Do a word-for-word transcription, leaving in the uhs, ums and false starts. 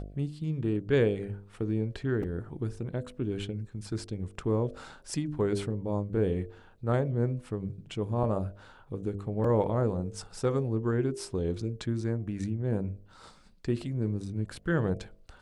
making a bay for the interior with an expedition consisting of twelve sepoys from Bombay, nine men from Johanna of the Comoro Islands, seven liberated slaves, and two Zambezi men, taking them as an experiment.